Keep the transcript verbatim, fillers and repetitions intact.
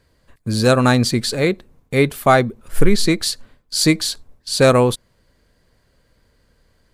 zero nine six eight, eight five three six, six zero